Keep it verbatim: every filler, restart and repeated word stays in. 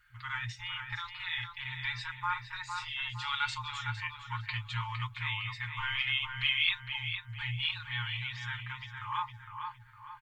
Pero sí, creo que en esa parte sí yo la solucioné, porque yo lo que hice fue vivir, vivir, venirme a vivir cerca de mi trabajo.